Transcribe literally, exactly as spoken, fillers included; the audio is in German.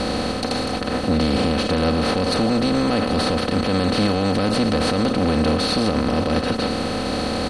Die Hersteller bevorzugen die Microsoft-Implementierung, weil sie besser mit Windows zusammenarbeitet.